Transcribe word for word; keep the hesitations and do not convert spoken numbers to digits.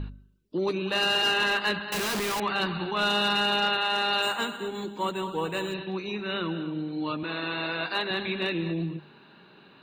قل لا أتبع أهواءكم قد ضللت إذا وما أنا من المهتدين